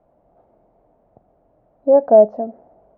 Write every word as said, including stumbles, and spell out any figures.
я катя